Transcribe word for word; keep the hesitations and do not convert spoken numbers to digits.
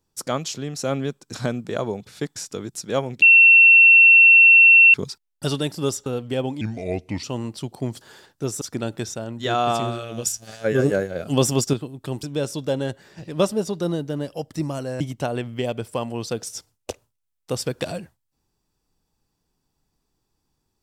Was ganz schlimm sein wird, rein Werbung. Fix, da wird es Werbung geben. Also denkst du, dass äh, Werbung im Auto schon Zukunft das, das Gedanke sein wird? Ja, was, ja, ja, ja, ja. Was, was, was wäre so deine, was wäre so deine, deine optimale digitale Werbeform, wo du sagst, das wäre geil?